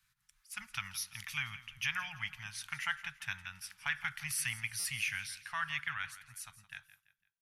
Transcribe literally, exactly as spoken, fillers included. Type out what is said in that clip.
Symptoms include general weakness, contracted tendons, hypoglycemic seizures, cardiac arrest, and sudden death.